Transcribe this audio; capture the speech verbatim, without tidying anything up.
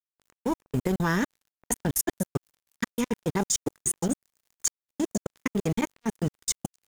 tỉnh Thanh Hóa đã sản xuất được hai mươi hai phẩy năm triệu cây giống, trên hai nghìn hectare rừng trồng